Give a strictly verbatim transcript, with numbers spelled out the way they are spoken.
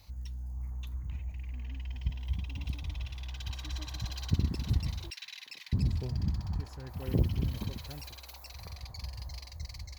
Sí, sabe cuál es el mejor campo.